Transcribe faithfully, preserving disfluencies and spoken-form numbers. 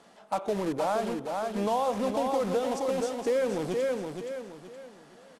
a comunidade, a comunidade nós não nós concordamos, não concordamos com os termos, termos, termos.